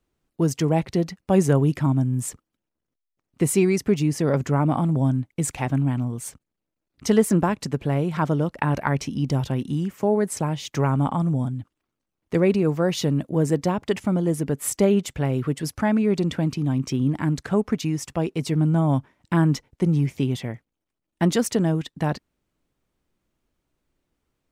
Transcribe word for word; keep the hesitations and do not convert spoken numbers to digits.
was directed by Zoe Commons. The series producer of Drama on One is Kevin Reynolds. To listen back to the play, have a look at rte.ie forward slash drama on one. The radio version was adapted from Elizabeth's stage play, which was premiered in twenty nineteen and co-produced by Idir Mná and the New Theatre. And just a note that